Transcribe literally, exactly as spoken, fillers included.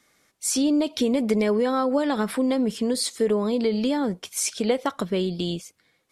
Syin akkin ad d-nawi awal ɣef unamek n usefru ilelli deg tsekla taqbaylit.